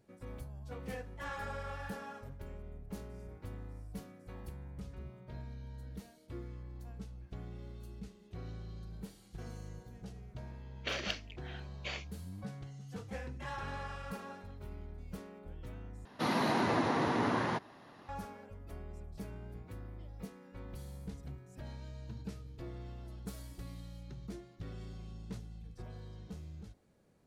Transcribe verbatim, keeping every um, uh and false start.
좋겠다.